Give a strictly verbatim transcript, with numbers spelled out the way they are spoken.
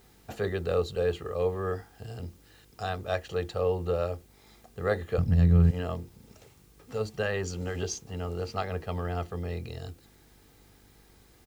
I figured those days were over, and I actually told uh, the record company, I go, you know, those days, and they're just, you know, that's not going to come around for me again.